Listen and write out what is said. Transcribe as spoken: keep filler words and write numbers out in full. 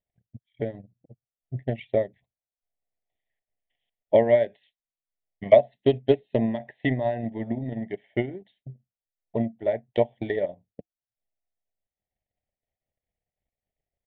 Okay, okay, stark. Alright. Was wird bis zum maximalen Volumen gefüllt und bleibt doch leer?